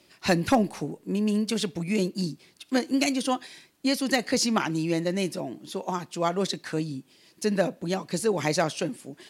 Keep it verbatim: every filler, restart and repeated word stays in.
很痛苦，明明就是不愿意，应该就说耶稣在客西马尼园的那种说，哇，主啊，若是可以，真的不要，可是我还是要顺服。